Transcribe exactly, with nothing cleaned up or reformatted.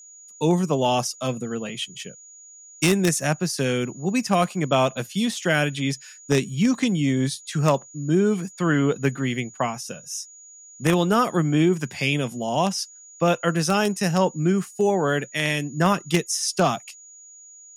over the loss of the relationship. In this episode, we'll be talking about a few strategies that you can use to help move through the grieving process. They will not remove the pain of loss, but are designed to help move forward and not get stuck.